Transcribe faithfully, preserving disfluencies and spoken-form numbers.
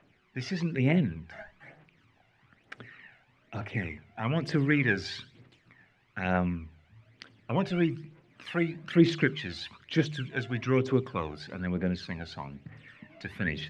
this isn't the end. Okay, I want to read us, um, I want to read three three scriptures just to, as we draw to a close, and then we're going to sing a song to finish.